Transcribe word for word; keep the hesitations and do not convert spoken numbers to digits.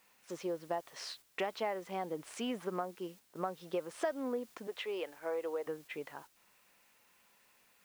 As he was about to stretch out his hand and seize the monkey, the monkey gave a sudden leap to the tree and hurried away to the treetop.